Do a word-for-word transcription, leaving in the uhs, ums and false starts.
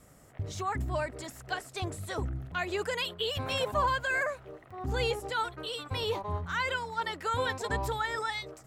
Short for disgusting soup. Are you gonna eat me, Father? Please don't eat me. I don't want to go into the toilet.